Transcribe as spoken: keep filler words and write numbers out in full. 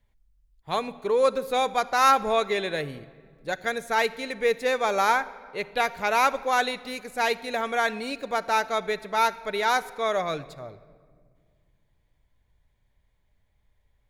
हम क्रोधसँ बताह भऽ गेल रही जखन साइकिल बेचयवला एकटा खराब क्वालिटीक साइकिल हमरा नीक बता कऽ बेचबाक प्रयास कऽ रहल छल।